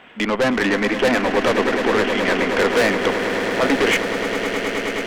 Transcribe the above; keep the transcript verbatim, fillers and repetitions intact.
di novembre gli americani hanno votato per porre fine all'intervento. A leadership